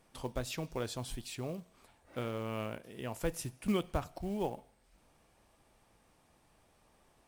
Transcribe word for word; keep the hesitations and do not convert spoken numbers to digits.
notre passion pour la science-fiction. Euh, et en fait, c'est tout notre parcours